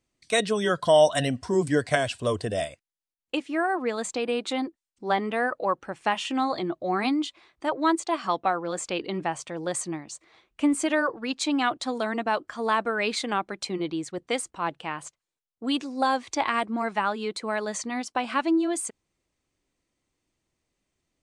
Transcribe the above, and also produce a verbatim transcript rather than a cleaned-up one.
Schedule your call and improve your cash flow today. If you're a real estate agent, lender, or professional in Orange that wants to help our real estate investor listeners, consider reaching out to learn about collaboration opportunities with this podcast. We'd love to add more value to our listeners by having you assist.